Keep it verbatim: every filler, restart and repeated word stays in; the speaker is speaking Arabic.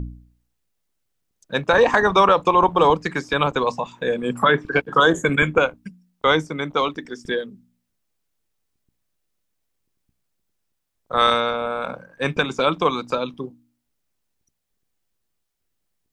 انت اي حاجه في دوري ابطال اوروبا لو قلت كريستيانو هتبقى صح يعني. كويس كويس ان انت كويس ان انت قلت كريستيانو. آه... انت اللي سالته ولا اللي سالته؟